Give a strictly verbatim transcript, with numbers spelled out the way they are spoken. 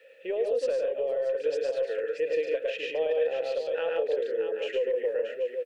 He also sent Omar to his sister, hinting that she might have some apple to her shortly for him.